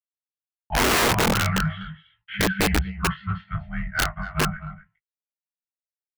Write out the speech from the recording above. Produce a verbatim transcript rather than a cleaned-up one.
On the other hand, she seems persistently apathetic.